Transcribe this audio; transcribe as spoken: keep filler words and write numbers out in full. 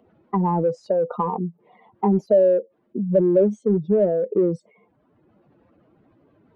and I was so calm. And so the lesson here is